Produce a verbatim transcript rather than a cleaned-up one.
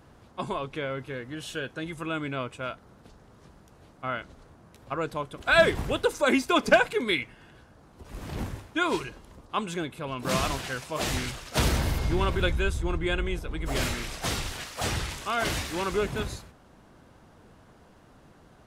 Oh, okay, okay. Good shit. Thank you for letting me know, chat. Alright. How do I talk to him? Hey! What the fuck? He's still attacking me! Dude! I'm just gonna kill him, bro. I don't care. Fuck you. You wanna be like this? You wanna be enemies? We can be enemies. Alright. You wanna be like this?